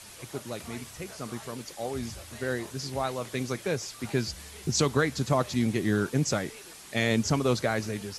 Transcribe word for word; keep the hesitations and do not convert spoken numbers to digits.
it could like maybe take something from. It's always very, this is why I love things like this, because it's so great to talk to you and get your insight. And some of those guys, they just